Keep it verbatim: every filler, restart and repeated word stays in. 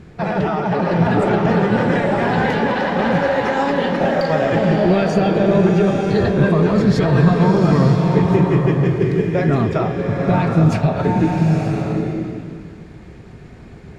Want to start that over, Joe? If I wasn't so hungover. Back no. to the top. Back to the top.